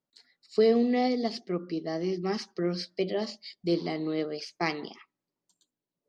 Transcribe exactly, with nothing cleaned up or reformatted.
Fue una de las propiedades más prósperas de la Nueva España.